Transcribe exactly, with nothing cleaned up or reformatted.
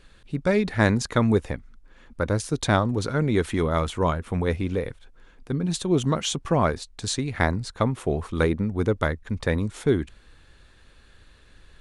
He bade Hans come with him, but as the town was only a few hours' ride from where he lived, the minister was much surprised to see Hans come forth laden with a bag containing food.